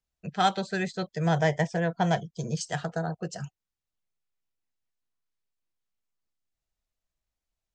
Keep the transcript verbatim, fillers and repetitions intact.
パートする人って、まあ大体それをかなり気にして働くじゃん。